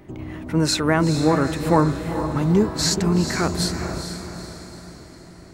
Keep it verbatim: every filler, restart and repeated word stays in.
from the surrounding water to form minute stony cups.